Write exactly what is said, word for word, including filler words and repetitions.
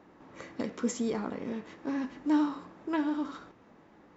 like pussy out like uh uh no no